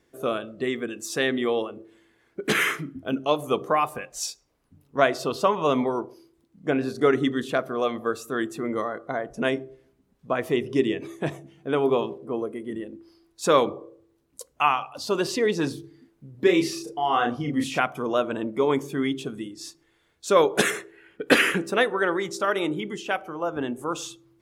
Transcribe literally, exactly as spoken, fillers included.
and David and Samuel and and of the prophets, right? So some of them we're going to just go to Hebrews chapter eleven, verse thirty-two and go, all right, tonight, by faith, Gideon. And then we'll go, go look at Gideon. So, uh, so the series is based on Hebrews chapter eleven and going through each of these. So tonight we're going to read starting in Hebrews chapter eleven and verse